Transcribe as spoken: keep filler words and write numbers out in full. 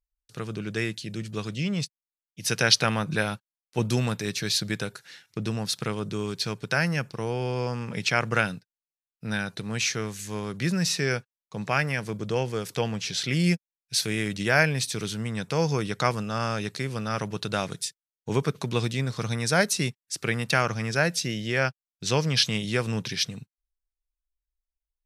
з приводу людей, які йдуть в благодійність. І це теж тема для подумати. Я щось собі так подумав з приводу цього питання про ейч ар-бренд. Тому що в бізнесі компанія вибудовує в тому числі своєю діяльністю розуміння того, яка вона, який вона роботодавець. У випадку благодійних організацій сприйняття організації є зовнішнє і є внутрішнім.